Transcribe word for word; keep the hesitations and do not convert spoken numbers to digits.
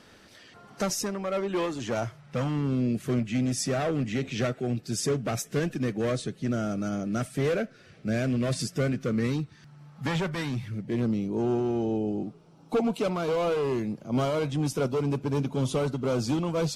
Está sendo maravilhoso já. Então, foi um dia inicial, um dia que já aconteceu bastante negócio aqui na, na, na feira, né, no nosso stand também. Veja bem, Benjamin, o... como que a maior, a maior administradora independente de consórcio do Brasil não vai se